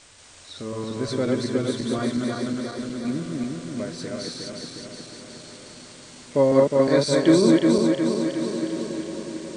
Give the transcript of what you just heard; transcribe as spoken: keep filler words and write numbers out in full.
So this value becomes minus by six. For S two,